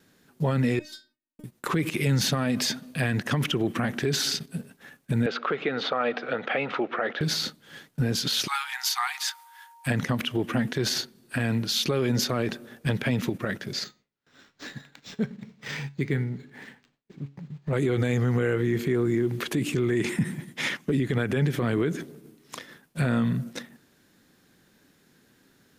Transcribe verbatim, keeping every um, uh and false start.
One is quick insight and comfortable practice, and there's quick insight and painful practice, and there's a slow insight and comfortable practice, and slow insight and painful practice. You can write your name in wherever you feel you particularly what you can identify with. Um,